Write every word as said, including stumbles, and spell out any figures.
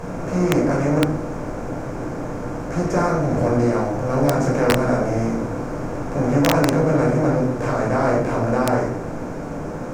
พี่อันนี้มันพี่จ้างผมคนเดียวแล้วงานสเกลขนาดนี้ผมคิดว่าอันนี้ก็เป็นอะไรที่มันถ่ายได้ทำได้